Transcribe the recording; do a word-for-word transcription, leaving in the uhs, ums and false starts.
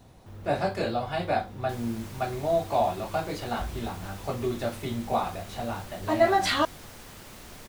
แต่ถ้าเกิดเราให้แบบมันมันโง่ก่อนแล้วค่อยไปฉลาดทีหลังนะคนดูจะฟินกว่าแบบฉลาดแต่แรกอันนั้นมันช้า